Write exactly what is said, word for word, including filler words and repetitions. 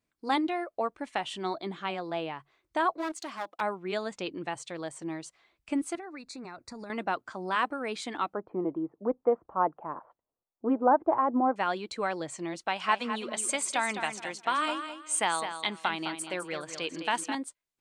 lender or professional in Hialeah that wants to help our real estate investor listeners, consider reaching out to learn about collaboration opportunities with this podcast. We'd love to add more value to our listeners by having, by having you assist, assist our investors buy, sell, and finance their real estate investments